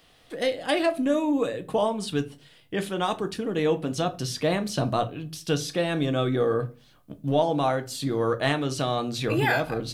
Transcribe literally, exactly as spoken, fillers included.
I have no qualms with if an opportunity opens up to scam somebody, to scam, you know, your Walmarts, your Amazons, your yeah. whoever's.